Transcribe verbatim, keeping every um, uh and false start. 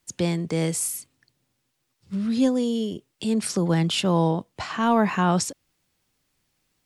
It's been this really influential powerhouse